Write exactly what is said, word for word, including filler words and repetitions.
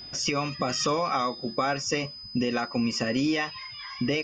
Pasó a ocuparse de la comisaría de